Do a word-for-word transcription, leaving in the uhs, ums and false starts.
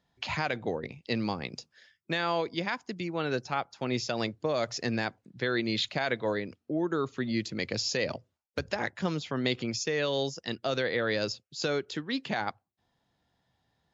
category in mind. Now, you have to be one of the top twenty selling books in that very niche category in order for you to make a sale. But that comes from making sales and other areas. So to recap,